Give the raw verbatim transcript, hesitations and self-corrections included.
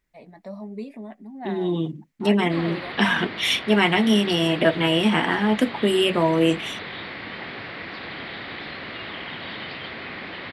Vậy mà tôi không biết luôn á, đúng Ừ. là ở Nhưng mà đúng người luôn á. nhưng mà nói nghe nè, đợt này á hả thức khuya rồi